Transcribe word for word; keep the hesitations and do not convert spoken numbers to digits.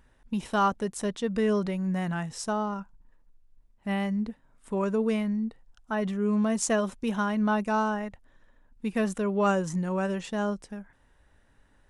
Methought that such a building then I saw, and, for the wind, I drew myself behind my guide, because there was no other shelter.